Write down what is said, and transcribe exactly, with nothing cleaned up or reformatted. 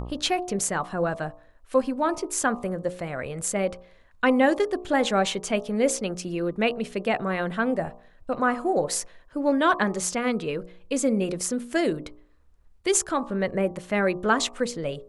He checked himself, however, for he wanted something of the fairy, and said, "I know that the pleasure I should take in listening to you would make me forget my own hunger, but my horse, who will not understand you, is in need of some food." This compliment made the fairy blush prettily,